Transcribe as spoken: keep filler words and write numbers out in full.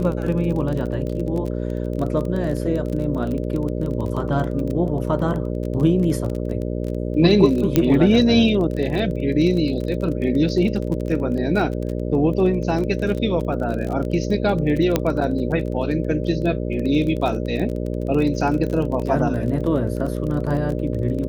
बारे में ये बोला जाता है कि वो मतलब ना ऐसे अपने मालिक के उतने वफादार नहीं, वो वफादार हो ही नहीं सकते। नहीं नहीं भेड़िए नहीं होते हैं, भेड़िए नहीं होते, पर भेड़ियों से ही तो कुत्ते बने हैं ना, तो वो तो इंसान की तरफ ही वफादार है। और किसने कहा भेड़िए वफादार नहीं? भाई फॉरेन कंट्रीज में आप भेड़िए भी पालते हैं और वो इंसान की तरफ वफादार है। मैंने तो ऐसा सुना था यार कि भेड़िए